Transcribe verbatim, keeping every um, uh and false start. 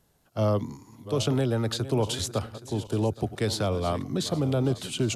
Toisen neljänneksen tuloksista kuultiin loppukesällä. Missä mennään nyt syys